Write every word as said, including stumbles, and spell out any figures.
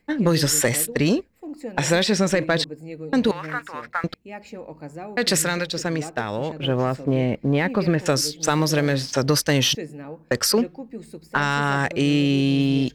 Boli to Kiedy wyszedł, sestry a strašne funkcjonariusze som sa jej podjęli páčila wobec niego tam tu, tam tu, interwencję. tam tu. Jak się okazało, Čo sa rande, čo sa mi piętnastoletni stalo, že posiadał przy vlastne sobie nejako sme niewielką sa, ilość samozrejme, marihuany. sa dostaneš Przyznał, seksu że kupił substancję a zabronione w jednej z i